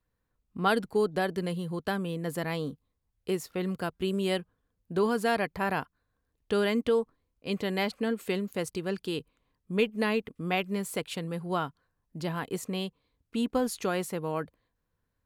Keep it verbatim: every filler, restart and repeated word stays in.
مرد کو درد نہیں ہوتا میں نظر آئیں اس فلم کا پریمیئر دو ہزار اٹھارہ ٹورنٹو انٹرنیشنل فلم فیسٹیول کے مڈ نائٹ میڈنیس سیکشن میں ہوا جہاں اس نے پیپلز چوائس ایوارڈ